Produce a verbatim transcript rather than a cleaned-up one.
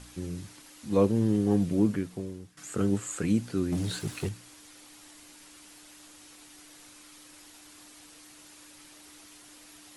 Logo um hambúrguer com frango frito e não sei o que.